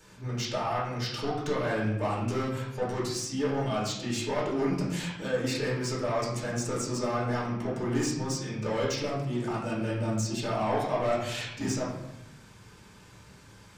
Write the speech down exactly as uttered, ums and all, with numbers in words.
einen starken strukturellen Wandel, Robotisierung als Stichwort und äh, ich lehne sogar aus dem Fenster zu sagen, wir haben einen Populismus in Deutschland, wie in anderen Ländern sicher auch, aber dieser